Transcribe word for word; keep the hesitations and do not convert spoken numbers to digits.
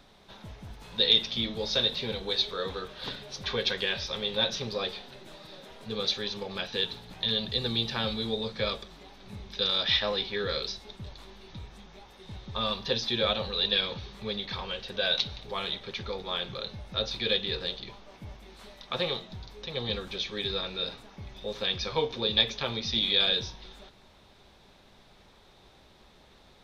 the eighth key, we'll send it to you in a whisper over Twitch, I guess. I mean, that seems like the most reasonable method. And in the meantime, we will look up the Heli Heroes. Um, Tedastudo, I don't really know when you commented that, why don't you put your gold mine, but that's a good idea, thank you. I think I'm, I think I'm going to just redesign the whole thing, so hopefully next time we see you guys,